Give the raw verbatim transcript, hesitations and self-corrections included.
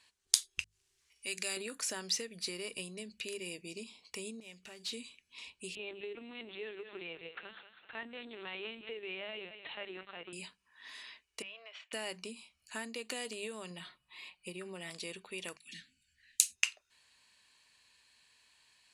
Egaari y'okushambisa ebigyere eine emipiira ebiri teine mpagi ihembe rimwe niryo ririkureebeka kandi enyuma y'entebe yaayo tihariyo kariya teine sitaadi kandi egaari yoona eri omu rangi erikwiragura.